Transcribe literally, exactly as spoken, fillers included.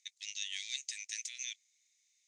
Cuando yo intenté entrar en el